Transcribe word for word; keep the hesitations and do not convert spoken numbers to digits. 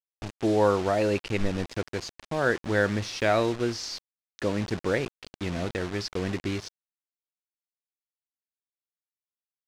before Riley came in and took this part where Michelle was going to break. You know, there was going to be